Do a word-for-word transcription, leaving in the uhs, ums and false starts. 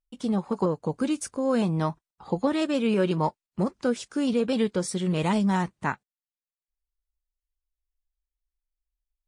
域の保護を国立公園の保護レベルよりももっと低いレベルとする狙いがあった。